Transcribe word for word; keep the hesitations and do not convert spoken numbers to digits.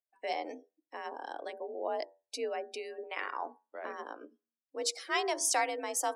happen? Uh, like, what do I do now? Right. Um, which kind of started my self